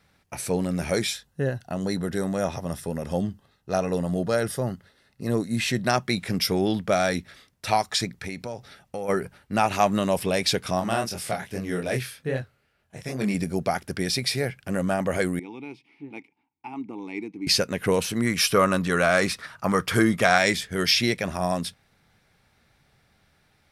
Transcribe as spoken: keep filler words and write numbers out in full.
a phone in the house, yeah, and we were doing well having a phone at home, let alone a mobile phone. You know, you should not be controlled by toxic people or not having enough likes or comments affecting your life. Yeah. I think we need to go back to basics here and remember how real it is. Yeah. Like, I'm delighted to be sitting across from you, staring into your eyes, and we're two guys who are shaking hands.